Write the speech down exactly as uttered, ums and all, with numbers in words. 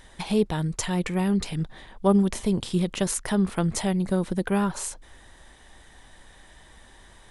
a hayband tied round him, one would think he had just come from turning over the grass.